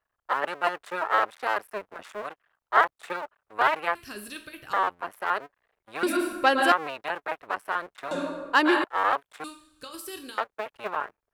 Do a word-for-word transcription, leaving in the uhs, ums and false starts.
آربل چھُ آبشار سۭتۍ مشہوٗر اتھ چھُ واریاہ تھزرٕ پٮ۪ٹھ آب وسان یُس پنژاہ میٹر پٮ۪ٹھ وسان چھُ امیُک آب چھُ کوثر ناگ پٮ۪ٹھ یِوان